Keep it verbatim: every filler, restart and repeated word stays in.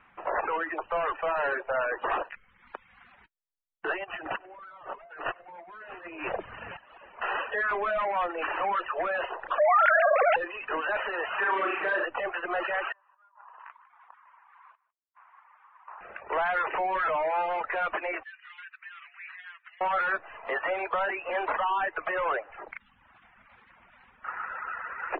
So we can start fire attack. Engine four, we're in the stairwell on the northwest. You, was that the stairwell you guys attempted to make action? Ladder four to all companies. Water. Is anybody inside the building?